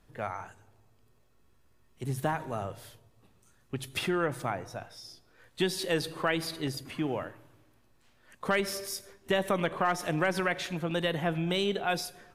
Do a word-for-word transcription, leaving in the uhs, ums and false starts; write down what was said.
God. It is that love which purifies us, just as Christ is pure. Christ's death on the cross and resurrection from the dead have made us